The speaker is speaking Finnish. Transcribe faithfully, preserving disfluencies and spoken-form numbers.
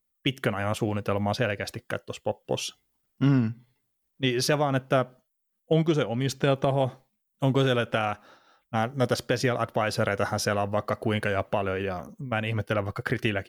pitkän ajan suunnitelmaa selkeästikään tuossa Poppossa. Mm. Niin se vaan, että onko se omistajataho, onko siellä tämä, näitä special advisoreitahan siellä on vaikka kuinka ja paljon, ja mä en ihmettele vaikka Kritilläkin